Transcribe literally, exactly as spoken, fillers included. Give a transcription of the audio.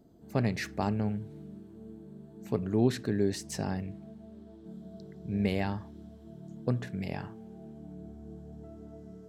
von Entspannung, von Losgelöstsein, mehr und mehr.